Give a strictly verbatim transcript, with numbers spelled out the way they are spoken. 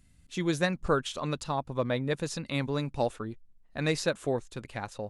She was then perched on the top of a magnificent ambling palfrey, and they set forth to the castle.